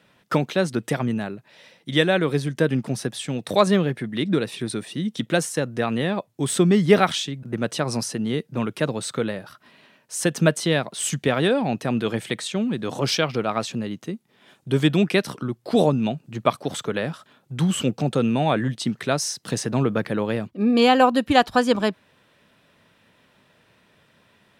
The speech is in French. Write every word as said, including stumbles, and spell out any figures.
qu'en classe de terminale. Il y a là le résultat d'une conception Troisième République de la philosophie qui place cette dernière au sommet hiérarchique des matières enseignées dans le cadre scolaire. Cette matière supérieure en termes de réflexion et de recherche de la rationalité devait donc être le couronnement du parcours scolaire, d'où son cantonnement à l'ultime classe précédant le baccalauréat. Mais alors depuis la Troisième République,